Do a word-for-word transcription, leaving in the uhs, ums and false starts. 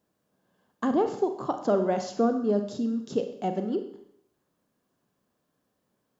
are there food courts or restaurant near Kim Keat Avenue